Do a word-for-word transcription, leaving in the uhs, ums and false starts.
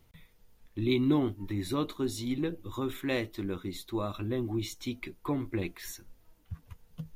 Les noms des autres îles reflètent leur histoire linguistique complexe.